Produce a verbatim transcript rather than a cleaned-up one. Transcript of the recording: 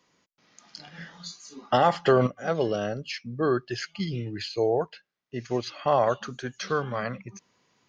After an avalanche buried the skiing resort, it was hard to determine its location.